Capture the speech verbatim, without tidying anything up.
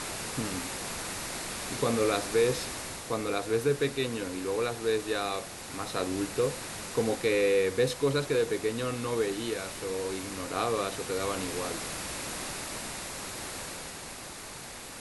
Y cuando las ves, cuando las ves de pequeño y luego las ves ya más adulto, como que ves cosas que de pequeño no veías o ignorabas o te daban igual.